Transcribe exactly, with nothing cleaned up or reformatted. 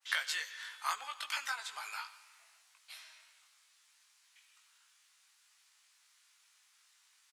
까지 아무것도 판단하지 말라.